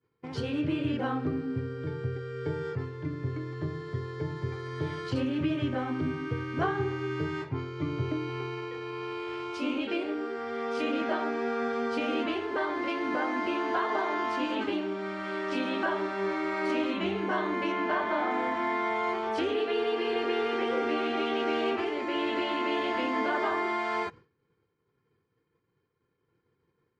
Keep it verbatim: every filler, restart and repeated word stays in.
Chitty bitty bum, chitty bitty bum, bum. Chitty bim, chitty bum, chitty bim bum, bim bum, bim ba bum. Chitty bim, chitty bum, chitty bim bum, bim ba bum. Chitty bitty bitty bitty bitty bitty bitty bitty bitty bitty bitty bitty bim ba bum.